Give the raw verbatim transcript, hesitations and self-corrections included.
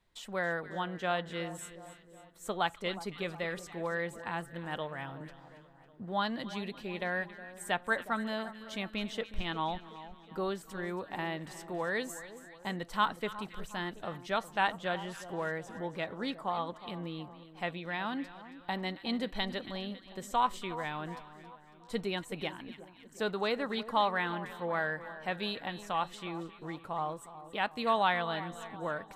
where one judge is selected to give their scores as the medal round. One adjudicator, separate from the championship panel, goes through and scores, and the top fifty percent of just that judge's scores will get recalled in the heavy round, and then independently the soft shoe round to dance again. So the way the recall round for heavy and soft shoe recalls at the All-Irelands works